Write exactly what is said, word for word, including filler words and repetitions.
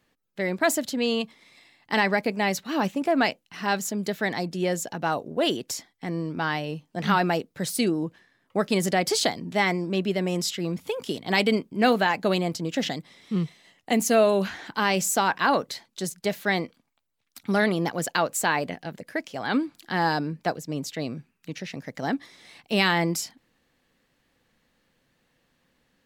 very impressive to me. And I recognized, wow, I think I might have some different ideas about weight and my and how I might pursue working as a dietitian than maybe the mainstream thinking. And I didn't know that going into nutrition. Mm. And so I sought out just different learning that was outside of the curriculum, um, that was mainstream nutrition curriculum. And